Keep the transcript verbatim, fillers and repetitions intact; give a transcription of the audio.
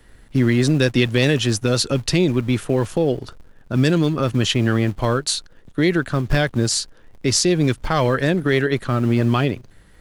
He reasoned that the advantages thus obtained would be fourfold: a minimum of machinery and parts, greater compactness, a saving of power, and greater economy in mining.